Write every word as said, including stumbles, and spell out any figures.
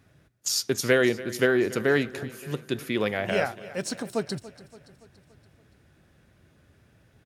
It's, it's very, it's very, it's a very conflicted feeling I have. Yeah, it's a conflicted.